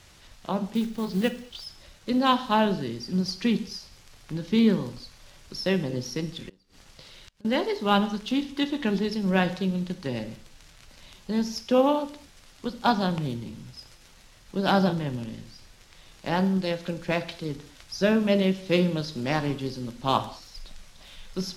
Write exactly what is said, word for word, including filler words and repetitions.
on people's lips, in our houses, in the streets, in the fields, for so many centuries. And that is one of the chief difficulties in writing in today. It is stored with other meanings, with other memories, and they have contracted so many famous marriages in the past. The